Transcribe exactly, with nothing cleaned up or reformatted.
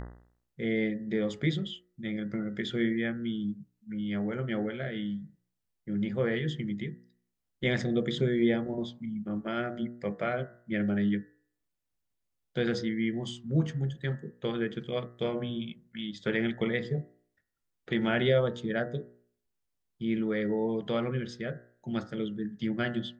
eh, de dos pisos. En el primer piso vivían mi, mi abuelo, mi abuela y, y un hijo de ellos y mi tío. Y en el segundo piso vivíamos mi mamá, mi papá, mi hermana y yo. Entonces así vivimos mucho, mucho tiempo. Todo, de hecho, toda, toda mi, mi historia en el colegio, primaria, bachillerato y luego toda la universidad, como hasta los veintiún años.